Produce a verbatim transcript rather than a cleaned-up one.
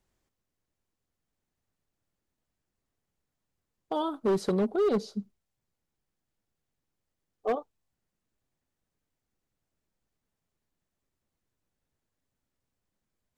Ah, esse eu não conheço. Ó,